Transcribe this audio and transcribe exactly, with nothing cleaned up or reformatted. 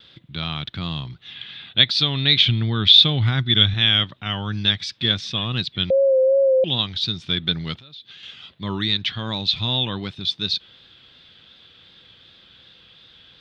dot com. X-Zone Nation, we're so happy to have our next guests on. It's been long since they've been with us. Marie and Charles Hall are with us this